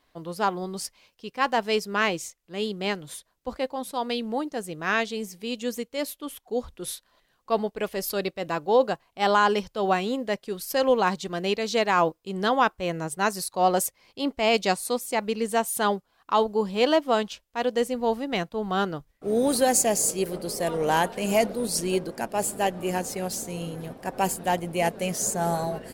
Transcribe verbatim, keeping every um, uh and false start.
dos alunos que cada vez mais leem menos porque consomem muitas imagens, vídeos e textos curtos. Como professora e pedagoga, ela alertou ainda que o celular, de maneira geral e não apenas nas escolas, impede a sociabilização, algo relevante para o desenvolvimento humano. O uso excessivo do celular tem reduzido capacidade de raciocínio, capacidade de atenção.